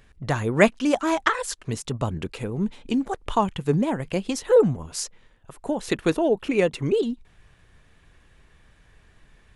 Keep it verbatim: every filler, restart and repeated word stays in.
Directly I asked Mister Bundercombe in what part of America his home was. Of course it was all clear to me.